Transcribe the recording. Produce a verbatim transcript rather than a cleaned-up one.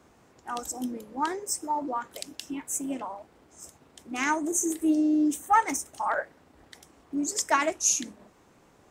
Now it's only one small block that you can't see at all. Now this is the funnest part. You just gotta chew.